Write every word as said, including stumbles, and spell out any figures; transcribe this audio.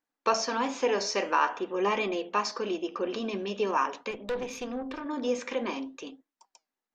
Possono essere osservati volare nei pascoli di colline medio-alte dove si nutrono di escrementi.